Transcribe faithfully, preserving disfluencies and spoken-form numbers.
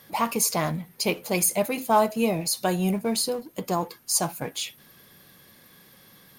Pakistan take place every five years by universal adult suffrage.